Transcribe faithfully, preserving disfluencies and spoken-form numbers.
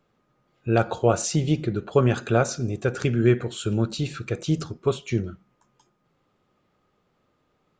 La croix civique de première classe n'est attribuée pour ce motif qu'à titre posthume.